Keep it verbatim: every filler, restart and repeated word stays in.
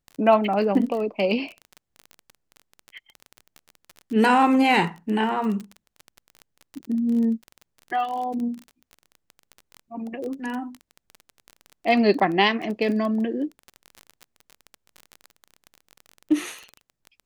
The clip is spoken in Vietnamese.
Nom nói giống tôi thế. Nom nha, nom. Ừm, Nom. Nom nữ. Nom. Em người Quảng Nam, em kêu nom nữ.